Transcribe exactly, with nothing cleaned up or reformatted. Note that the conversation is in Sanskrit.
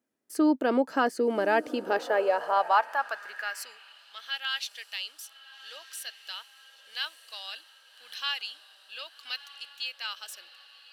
सु प्रमुखासु मराठीभाषायाः वार्तापत्रिकासु महाराष्ट्र टैम्स्, लोक्सत्ता, नव काल्, पुढारी, लोक्मत् इत्येताः सन्ति।